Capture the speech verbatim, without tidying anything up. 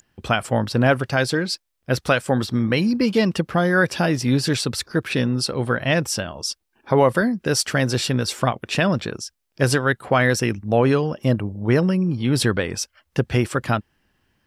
platforms and advertisers, as platforms may begin to prioritize user subscriptions over ad sales. However, this transition is fraught with challenges, as it requires a loyal and willing user base to pay for content.